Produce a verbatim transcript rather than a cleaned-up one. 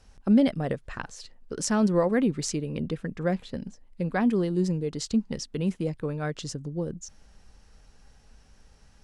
A minute might have passed, but the sounds were already receding in different directions, and gradually losing their distinctness beneath the echoing arches of the woods.